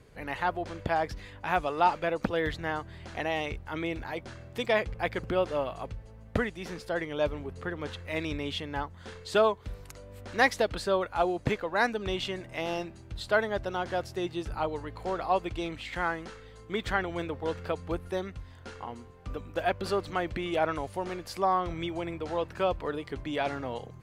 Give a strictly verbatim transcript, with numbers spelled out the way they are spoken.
and I have open packs. I have a lot better players now, and I I mean I think I, I could build a, a pretty decent starting eleven with pretty much any nation now. So next episode I will pick a random nation, and starting at the knockout stages I will record all the games trying me trying to win the World Cup with them. Um, the, the episodes might be, I don't know, four minutes long, me winning the World Cup, or they could be, I don't know,